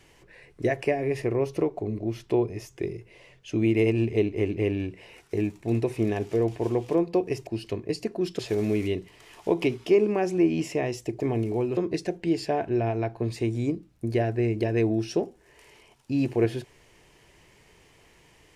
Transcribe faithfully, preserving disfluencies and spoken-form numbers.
Ya que haga ese rostro, con gusto este, subiré el, el, el, el, el punto final. Pero por lo pronto es custom. Este custom se ve muy bien. Ok, ¿qué más le hice a este Manigoldo? Esta pieza la, la conseguí ya de, ya de uso. Y por eso es...